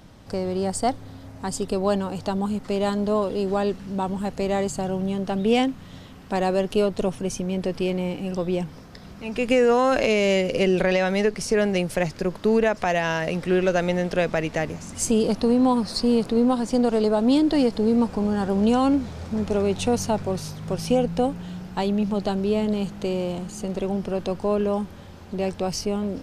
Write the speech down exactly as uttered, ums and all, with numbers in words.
que debería ser. Así que bueno, estamos esperando, igual vamos a esperar esa reunión también para ver qué otro ofrecimiento tiene el gobierno. ¿En qué quedó eh, el relevamiento que hicieron de infraestructura para incluirlo también dentro de paritarias? Sí, estuvimos, sí, estuvimos haciendo relevamiento y estuvimos con una reunión muy provechosa, por, por cierto. Ahí mismo también este, se entregó un protocolo de actuación